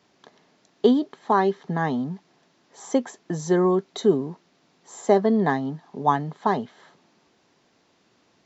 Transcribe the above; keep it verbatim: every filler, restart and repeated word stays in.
eight five nine six zero two seven nine one five